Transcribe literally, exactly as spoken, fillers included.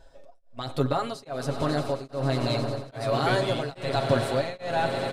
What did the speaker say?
masturbándose y a veces ponían fotitos en el baño con las tetas por fuera.